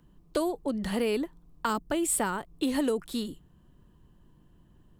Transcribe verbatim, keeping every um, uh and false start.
तो उद्धरेल आपैसा इहलोकी.